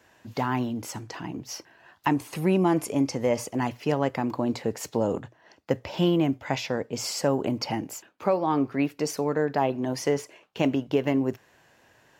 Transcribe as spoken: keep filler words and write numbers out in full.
dying sometimes. I'm three months into this and I feel like I'm going to explode. The pain and pressure is so intense. Prolonged grief disorder diagnosis can be given with